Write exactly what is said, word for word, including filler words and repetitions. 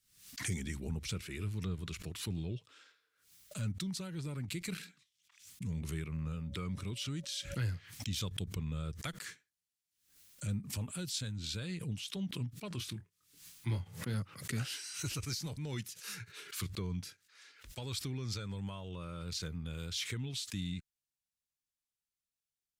Gingen die gewoon observeren voor de, voor de sport, voor de lol. En toen zagen ze daar een kikker, ongeveer een, een duim groot zoiets. Oh ja. Die zat op een uh, tak. En vanuit zijn zij ontstond een paddenstoel. Oh, ja, oké. Okay. Dat is nog nooit vertoond. Paddenstoelen zijn normaal uh, zijn, uh, schimmels die